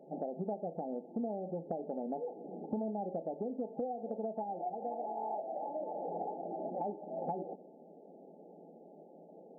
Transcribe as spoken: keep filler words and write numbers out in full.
だから日高さんへ質問を受けしたいと思います。質問のある方は元気よく手を挙げてください。はい、どうぞ。はい、はい。